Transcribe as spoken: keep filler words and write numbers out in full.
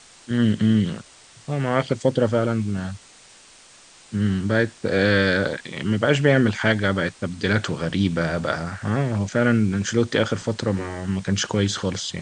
امم امم اه مع اخر فتره فعلا. امم بقت آه ما بقاش بيعمل حاجه، بقت تبديلاته غريبه بقى. اه هو فعلا انشيلوتي اخر فتره ما, ما كانش كويس خالص يعني.